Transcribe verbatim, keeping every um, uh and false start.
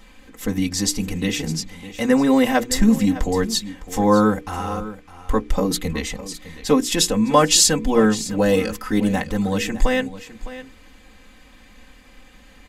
for the existing conditions, and then we only have two viewports for uh, proposed conditions. So it's just a much simpler way of creating that demolition plan.